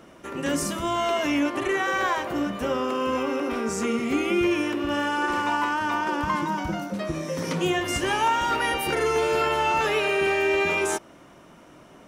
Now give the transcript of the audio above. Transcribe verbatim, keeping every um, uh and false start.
do svoju dragu dozima. Ja